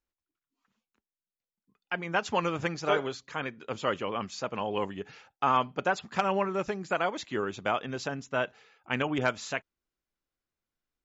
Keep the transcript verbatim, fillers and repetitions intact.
I mean, that's one of the things that but, I was kind of, I'm sorry, Joel, I'm stepping all over you. Um, but that's kind of one of the things that I was curious about, in the sense that I know we have sec